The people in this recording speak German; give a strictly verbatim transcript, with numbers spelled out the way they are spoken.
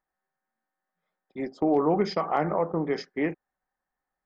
Die zoologische Einordnung der Spezies